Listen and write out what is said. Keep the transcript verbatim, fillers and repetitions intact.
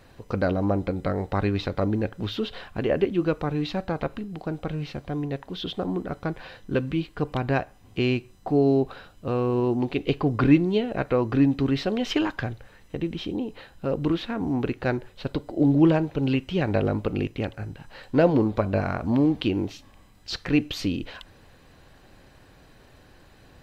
kedalaman tentang pariwisata minat khusus, adik-adik juga pariwisata, tapi bukan pariwisata minat khusus, namun akan lebih kepada eko, uh, mungkin eko greennya atau green tourismnya, silakan. Jadi di sini uh, berusaha memberikan satu keunggulan penelitian dalam penelitian Anda. Namun pada mungkin skripsi